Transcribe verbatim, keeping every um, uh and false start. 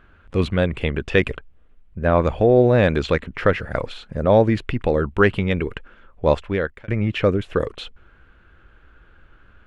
Those men came to take it. Now the whole land is like a treasure house, and all these people are breaking into it, whilst we are cutting each other's throats.